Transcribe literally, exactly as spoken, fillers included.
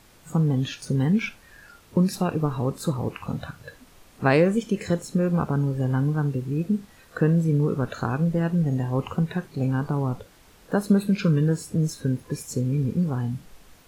von Mensch zu Mensch, und zwar über Haut-zu-Haut-Kontakt. Weil sich die Kretzmilben aber nur sehr langsam bewegen, können sie nur übertragen werden, wenn der Hautkontakt länger dauert. Das müssen schon mindestens fünf bis zehn Minuten sein.